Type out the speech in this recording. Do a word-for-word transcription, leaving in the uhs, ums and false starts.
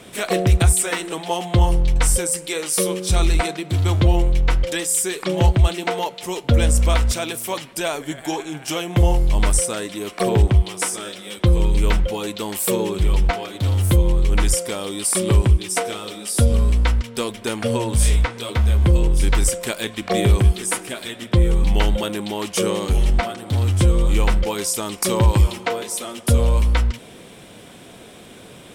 Eddie, I say no mama. Says he gets so Charlie, yeah, they be the one. They say more money, more problems. But Charlie, fuck that, we go enjoy more. On my side, yeah, cold. On my side, yeah, cold. Young boy, don't fold. Young boy, don't fold. On this guy, you're slow. On this guy, you're slow. Dog them hoes. Hey, dog them hoes. Baby's a cat Eddie Bill. Baby's a cat Eddie Bill. More money, more joy. More money, more joy. Young boy, stand tall. Young boy, stand tall.